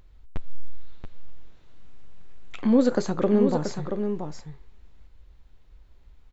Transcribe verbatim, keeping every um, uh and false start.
музыка с огромным басом